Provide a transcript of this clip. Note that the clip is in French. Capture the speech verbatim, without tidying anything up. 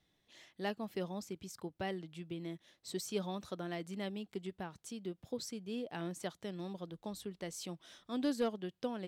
La conférence épiscopale du Bénin, ceci rentre dans la dynamique du parti de procéder à un certain nombre de consultations. En deux heures de temps,